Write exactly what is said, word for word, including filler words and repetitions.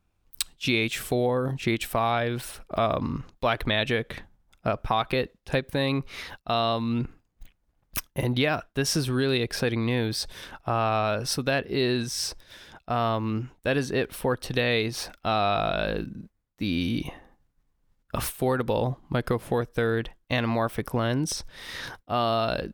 G H four, G H five, um, Black Magic, uh, Pocket type thing. Um, and yeah, this is really exciting news. Uh, so that is, um, that is it for today's, uh, the affordable Micro Four Third anamorphic lens. Uh,